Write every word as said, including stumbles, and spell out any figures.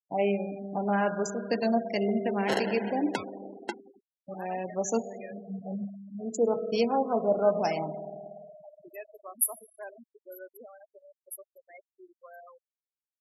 ايوه، انا اتبسطت ان انا اتكلمت معاكي جدا، واتبسطت ان انت رحتيها وهجربها يعني. بجد بنصحك فعلا تجربيها، وانا كمان اتبسطت معاكي